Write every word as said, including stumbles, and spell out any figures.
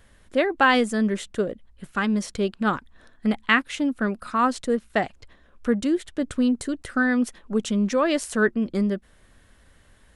Thereby is understood, if I mistake not, an action from cause to effect, produced between two terms which enjoy a certain independence.